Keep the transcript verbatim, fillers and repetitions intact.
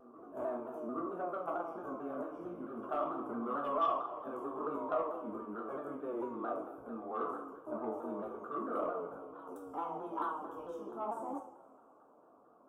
And you really have the passion and the energy, you can come and you can learn a lot, and it will really help you in your everyday life and work, and hopefully make a career out of it. And the application process?